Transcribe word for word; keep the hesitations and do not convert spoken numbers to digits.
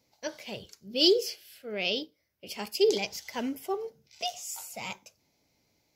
Okay, these three tattoo lips come from this set.